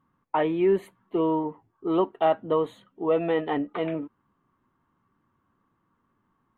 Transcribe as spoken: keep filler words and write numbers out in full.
I used to look at those women and envy.